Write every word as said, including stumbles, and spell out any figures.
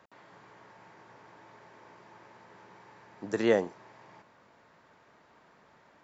дрянь